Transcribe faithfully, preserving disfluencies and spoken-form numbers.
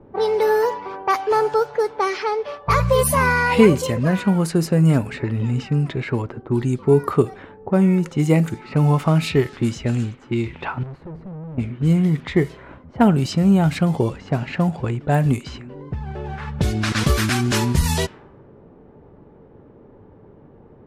嘿，简单生活碎碎念，我是林林星，这是我的独立播客，关于极简主义生活方式、旅行以及日常的碎碎念语音日志，像旅行一样生活，像生活一般旅行。